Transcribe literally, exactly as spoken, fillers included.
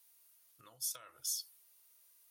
No service.